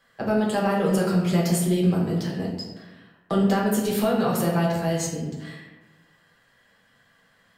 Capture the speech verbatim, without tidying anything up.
aber mittlerweile unser komplettes Leben am Internet. Und damit sind die Folgen auch sehr weitreichend.